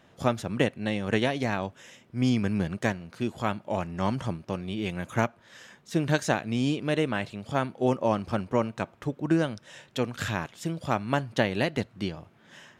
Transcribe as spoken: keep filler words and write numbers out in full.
ความสำเร็จในระยะยาวมีเหมือนๆกันคือความอ่อนน้อมถ่อมตนนี้เองนะครับซึ่งทักษะนี้ไม่ได้หมายถึงความโอนอ่อนผ่อนปรนกับทุกเรื่องจนขาดซึ่งความมั่นใจและเด็ดเดี่ยว